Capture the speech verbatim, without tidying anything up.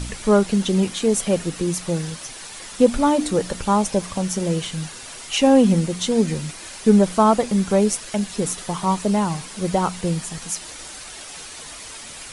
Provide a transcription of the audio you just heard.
broke in Januccio's head with these words. He applied to it the plaster of consolation, showing him the children, whom the father embraced and kissed for half an hour without being satisfied.